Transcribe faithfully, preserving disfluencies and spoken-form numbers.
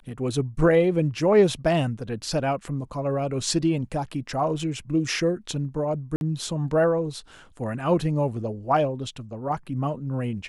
It was a brave and joyous band that had set out from the Colorado City in khaki trousers, blue shirts, and broad-brimmed sombreros for an outing over the wildest of the Rocky Mountain ranges.